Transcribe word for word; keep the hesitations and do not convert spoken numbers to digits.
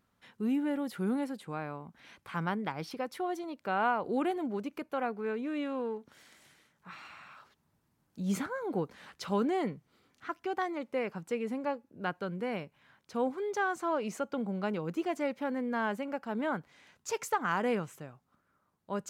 의외로 조용해서 좋아요. 다만 날씨가 추워지니까 올해는 못 있겠더라고요. 유유. 아, 이상한 곳. 저는 학교 다닐 때 갑자기 생각났던데 저 혼자서 있었던 공간이 어디가 제일 편했나 생각하면 책상 아래였어요. 어,